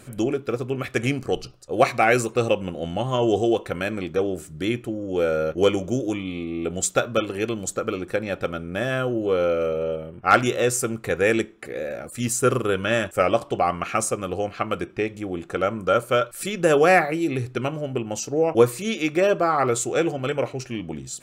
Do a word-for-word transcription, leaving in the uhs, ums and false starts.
دول الثلاثه دول محتاجين بروجكت. واحده عايزه تهرب من امها وهو كمان الجو في بيته ولجوءه لمستقبل غير المستقبل اللي كان يتمناه، وعلي قاسم كذلك في سر ما في علاقته بعم حسن اللي هو محمد التاجي والكلام ده. ففي دواعي لاهتمامهم بالمشروع وفي اجابه على سؤال هم ليه ما راحوش للبوليس.